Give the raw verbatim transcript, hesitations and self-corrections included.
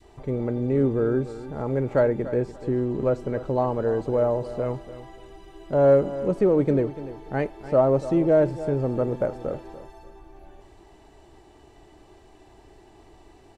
maneuvers. I'm going to try to get this to less than a kilometer as well, so uh, let's see what we can do. Alright, so I will see you guys as soon as I'm done with that stuff.